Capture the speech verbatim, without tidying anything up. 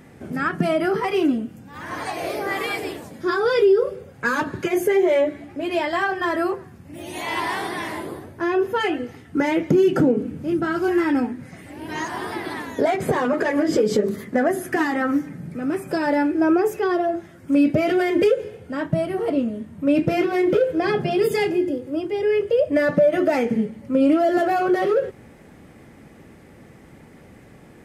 నా పేరు Harini. How are you? आप कैसे हैं? మీరు ఎలా ఉన్నారు? I am fine. मैं ठीक हूँ. నేను బాగున్నాను. Let's have a conversation. నమస్కారం. నమస్కారం. నమస్కారం. మీ పేరు ఏంటి? నా పేరు హరిణి. మీ పేరు ఏంటి? నా పేరు జాగృతి. మీ పేరు ఏంటి? నా పేరు గాయత్రి. మీరు ఎలాగా ఉన్నారు?